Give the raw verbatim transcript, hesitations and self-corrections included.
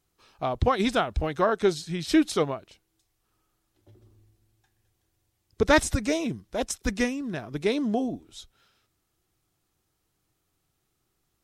Uh, point. He's not a point guard because he shoots so much. But that's the game. That's the game now. The game moves.